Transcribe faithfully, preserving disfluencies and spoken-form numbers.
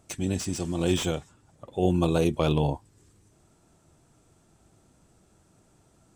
communities of Malaysia are all Malay by law.